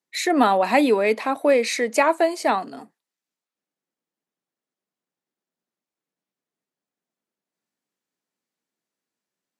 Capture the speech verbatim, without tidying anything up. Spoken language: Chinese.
是吗？我还以为它会是加分项呢。